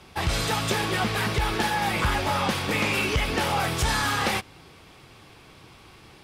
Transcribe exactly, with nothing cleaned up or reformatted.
Don't turn your back on me. I won't be ignored.